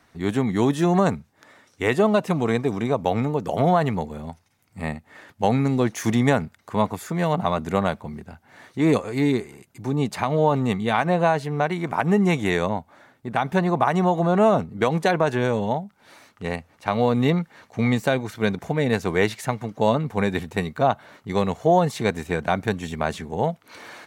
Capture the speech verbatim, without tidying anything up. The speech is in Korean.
요즘, 요즘은 예전 같으면 모르겠는데 우리가 먹는 걸 너무 많이 먹어요. 예. 먹는 걸 줄이면 그만큼 수명은 아마 늘어날 겁니다. 이, 이 분이 장호원님, 이 아내가 하신 말이 이게 맞는 얘기예요. 이 남편 이거 많이 먹으면은 명 짧아져요. 예. 장호원님, 국민 쌀국수 브랜드 포메인에서 외식 상품권 보내드릴 테니까 이거는 호원 씨가 드세요. 남편 주지 마시고.